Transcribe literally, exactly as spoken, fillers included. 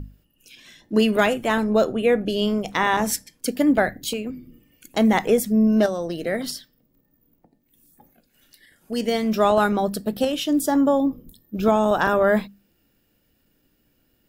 We write down what we are being asked to convert to, and that is milliliters. We then draw our multiplication symbol, draw our